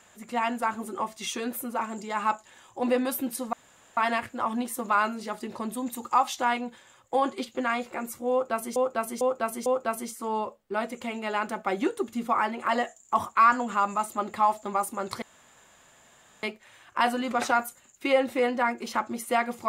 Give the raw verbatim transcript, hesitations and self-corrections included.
Die kleinen Sachen sind oft die schönsten Sachen, die ihr habt. Und wir müssen zu Weihnachten auch nicht so wahnsinnig auf den Konsumzug aufsteigen. Und ich bin eigentlich ganz froh, dass ich, dass ich, dass ich, dass ich so Leute kennengelernt habe bei YouTube, die vor allen Dingen alle auch Ahnung haben, was man kauft und was man trägt. Also lieber Schatz, vielen, vielen Dank. Ich habe mich sehr gefreut.